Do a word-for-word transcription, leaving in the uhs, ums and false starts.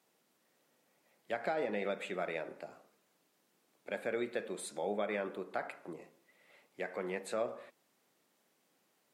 Jaká je nejlepší varianta? Preferujte tu svou variantu taktně, jako něco,